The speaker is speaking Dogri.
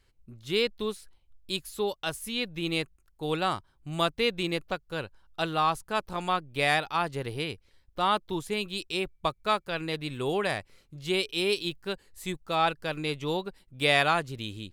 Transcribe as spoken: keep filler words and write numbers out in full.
जे तुस इक सौ अस्सियें दिनें कोला मते दिनें तक्कर अलास्का थमां गैर-हाजर हे, तां तुसें गी एह् पक्का करने दी लोड़ ऐ जे एह् इक स्वीकार करने जोग गैर-हाजरी ही।